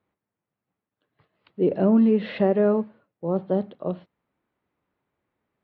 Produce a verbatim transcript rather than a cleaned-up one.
The only shadow was that of